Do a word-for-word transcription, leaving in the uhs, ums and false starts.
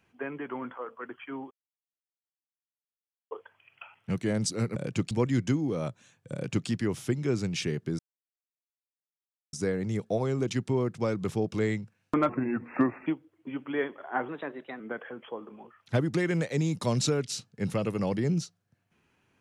then they don't hurt. But if you okay, and uh, to what do you do uh, uh, to keep your fingers in shape? Is, is there any oil that you put while before playing? Nothing. It's just you, you play as much as you can. That helps all the more. Have you played in any concerts in front of an audience?